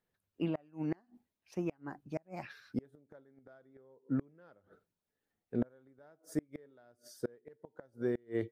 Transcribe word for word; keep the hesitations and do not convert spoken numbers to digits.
y la luna se llama Yareach. Y es un calendario lunar. En la realidad sigue las eh, épocas de